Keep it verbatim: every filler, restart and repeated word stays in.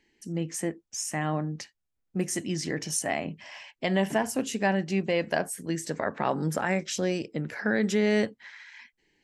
makes it sound, makes it easier to say. And if that's what you got to do, babe, that's the least of our problems. I actually encourage it.